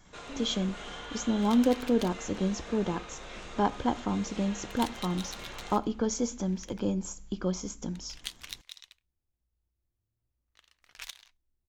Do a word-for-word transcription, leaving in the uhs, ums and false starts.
Competition is no longer products against products, but platforms against platforms, or ecosystems against ecosystems.